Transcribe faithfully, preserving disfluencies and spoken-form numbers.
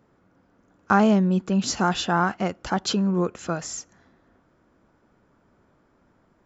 I am meeting Sasha at Tah Ching Road first